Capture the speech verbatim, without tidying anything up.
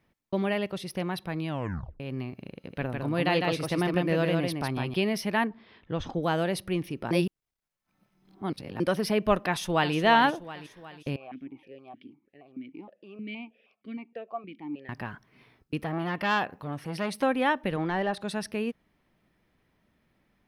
cómo era el ecosistema español, en, eh, perdón, perdón, cómo era el ecosistema, ecosistema emprendedor, emprendedor en, España. en España. ¿Quiénes eran los jugadores principales? Bueno, entonces ahí por casualidad eh, apareció Iñaki en el medio y me conectó con Vitamina K. Vitamina K, conocéis la historia, pero una de las cosas que hice